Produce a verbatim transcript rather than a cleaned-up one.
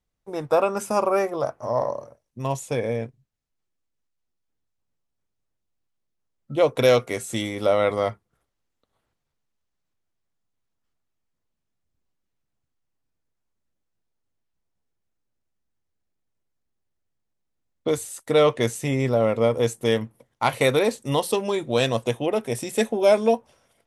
Inventaron esa regla. Oh, no sé. Yo creo que sí, la verdad. Pues creo que sí, la verdad. Este, ajedrez no soy muy bueno. Te juro que sí sé jugarlo,